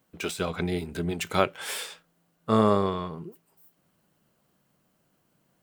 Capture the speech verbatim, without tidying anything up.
就是要看电影这边去看。嗯，